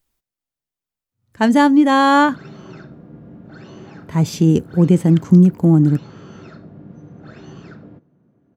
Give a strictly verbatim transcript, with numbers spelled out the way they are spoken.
감사합니다. 다시 오대산 국립공원으로